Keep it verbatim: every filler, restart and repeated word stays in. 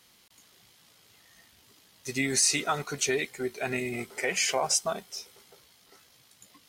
Did you see Uncle Jake with any cash last night?